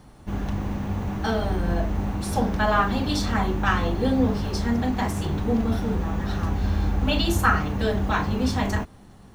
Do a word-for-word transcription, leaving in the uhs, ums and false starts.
เอ่อส่งตารางให้พี่ชัยไปเรื่องโลเคชั่นตั้งแต่สี่ทุ่มเมื่อคืนแล้วนะคะไม่ได้สายเกินกว่าที่พี่ชัยจะ